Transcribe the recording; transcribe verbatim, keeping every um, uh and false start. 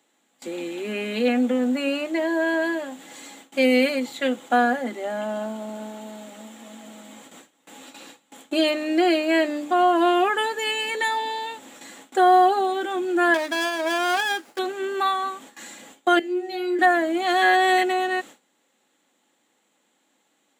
चेंडुंदिन യേശുപരാ എന്നെ അൻപോടു ദിനം തോറും നടത്തുന്ന പൊന്നിടയന